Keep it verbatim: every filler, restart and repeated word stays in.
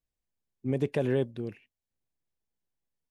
الميديكال ريب دول.